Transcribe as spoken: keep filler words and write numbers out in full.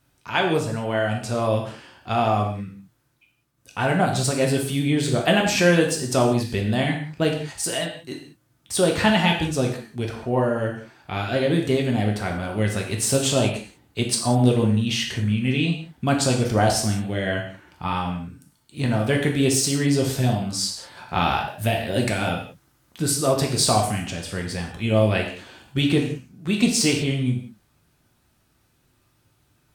I wasn't aware until, um, I don't know, just like as a few years ago. And I'm sure it's it's always been there. Like, so it, so it kind of happens like with horror. Uh, like I believe Dave and I were talking about, where it's like it's such like its own little niche community, much like with wrestling, where um, you know, there could be a series of films uh, that like uh, this. I'll take the Saw franchise for example. You know, like we could we could sit here and you